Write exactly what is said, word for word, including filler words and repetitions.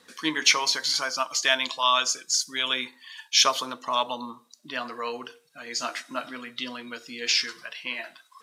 The Premier chose to exercise notwithstanding clause. It's really shuffling the problem down the road. Uh, he's not not really dealing with the issue at hand.